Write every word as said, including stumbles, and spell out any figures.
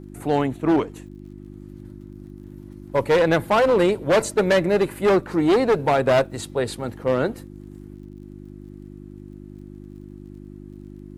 flowing through it. Okay, and then finally, what's the magnetic field created by that displacement current?